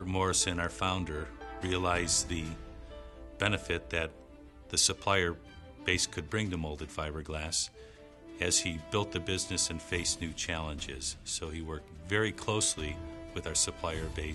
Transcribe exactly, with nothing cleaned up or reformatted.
Morrison, our founder, realized the benefit that the supplier base could bring to molded fiberglass as he built the business and faced new challenges. So he worked very closely with our supplier base